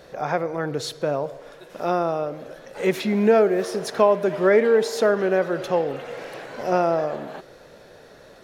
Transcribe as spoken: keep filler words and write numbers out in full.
I haven't learned to spell. Um, if you notice, it's called The Greatest Sermon Ever Told. Um,